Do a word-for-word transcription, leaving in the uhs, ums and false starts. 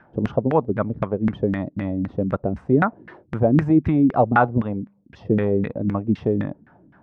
שלוש חברות וגם מחברים ש, שהם בתעשייה, ואני זיהיתי ארבעה דברים שאני מרגיש